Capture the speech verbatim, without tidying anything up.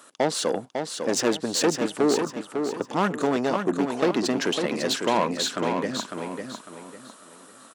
Also, also, as has been said before, the pond going up would be quite as interesting as frogs coming down.